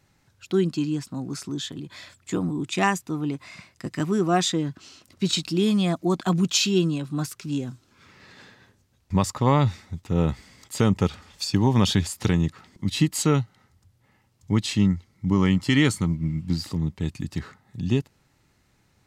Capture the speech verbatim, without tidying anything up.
Что интересного вы слышали, в чем вы участвовали, каковы ваши впечатления от обучения в Москве? Москва — это центр всего в нашей стране. Учиться очень было интересно, безусловно, пять этих лет.